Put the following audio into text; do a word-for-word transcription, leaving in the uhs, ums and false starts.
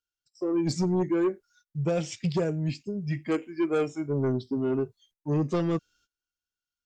Sonra yüzümü yıkayıp derse gelmiştim. Dikkatlice dersi dinlemiştim. Yani unutamadım.